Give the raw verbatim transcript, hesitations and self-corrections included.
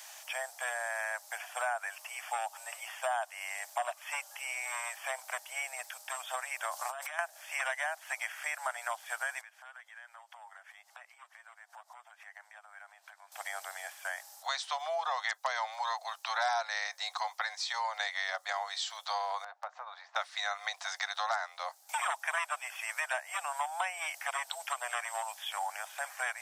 Gente per strada, il tifo negli stadi, palazzetti sempre pieni e tutto esaurito, ragazzi e ragazze che fermano i nostri atleti per strada chiedendo autografi. Beh, io credo che qualcosa sia cambiato veramente con Torino duemilasei. Questo muro, che poi è un muro culturale di incomprensione che abbiamo vissuto nel passato, si sta finalmente sgretolando? Io credo di sì, veda, io non ho mai creduto nelle rivoluzioni, ho sempre